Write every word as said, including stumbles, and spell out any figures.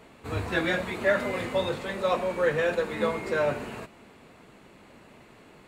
But uh, we have to be careful when we pull the strings off overhead that we don't uh,